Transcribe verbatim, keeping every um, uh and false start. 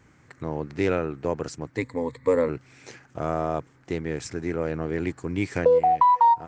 no, oddelali, dobro smo tekmo odprli, potem je sledilo eno veliko nihanje.